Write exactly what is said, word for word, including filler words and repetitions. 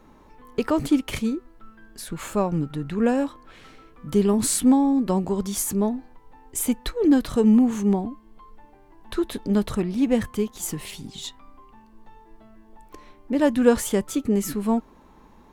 Et quand il crie, sous forme de douleur, d'élancement, d'engourdissement, c'est tout notre mouvement, toute notre liberté qui se fige. Mais la douleur sciatique n'est souvent